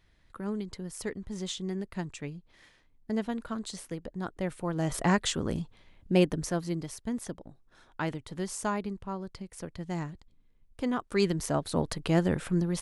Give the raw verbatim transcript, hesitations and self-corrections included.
grown into a certain position in the country, and have unconsciously, but not therefore less actually, made themselves indispensable, either to this side in politics or to that, cannot free themselves altogether from the